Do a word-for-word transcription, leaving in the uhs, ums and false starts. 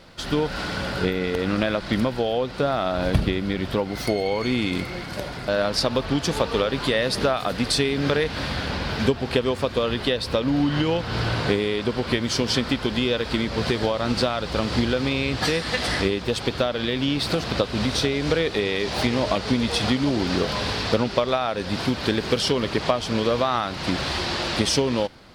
E non è la prima volta che mi ritrovo fuori. Eh, al Sabatucci ho fatto la richiesta a dicembre, dopo che avevo fatto la richiesta a luglio e dopo che mi sono sentito dire che mi potevo arrangiare tranquillamente e di aspettare le liste, ho aspettato dicembre e fino al quindici di luglio, per non parlare di tutte le persone che passano davanti, che sono